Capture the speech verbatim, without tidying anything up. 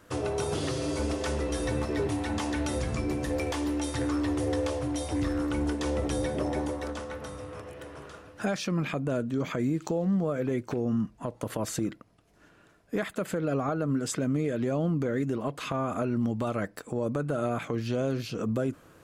هاشم الحداد يحييكم وإليكم التفاصيل. يحتفل العالم الإسلامي اليوم بعيد الأضحى المبارك، وبدأ حجاج بيت